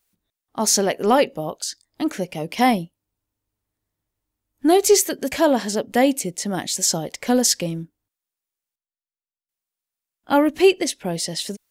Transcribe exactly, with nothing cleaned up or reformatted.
I'll select the light box and click OK. Notice that the colour has updated to match the site colour scheme. I'll repeat this process for the